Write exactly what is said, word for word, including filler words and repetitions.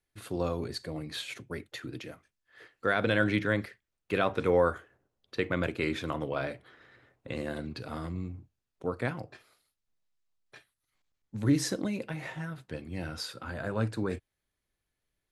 flow is going straight to the gym. Grab an energy drink, get out the door, take my medication on the way, and um, work out. Recently, I have been, yes. I, I like to wake